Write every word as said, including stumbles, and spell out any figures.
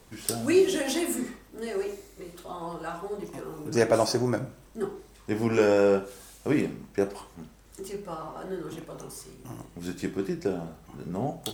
Ça. Oui, je, j'ai vu. Oui, oui, les trois, la ronde et puis... Vous n'avez pas dansé vous-même? Non. Et vous le... Oui, puis après... C'est pas... Non, non, j'ai pas dansé. Vous étiez petite, là? Non?